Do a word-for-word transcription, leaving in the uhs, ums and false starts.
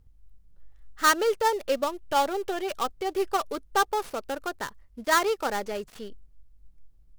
Hamilton ଏବଂ ଟରୋଣ୍ଟୋରେ ଅତ୍ୟଧିକ ଉତ୍ତାପ ସତର୍କତା ଜାରି କରାଯାଇଛି ।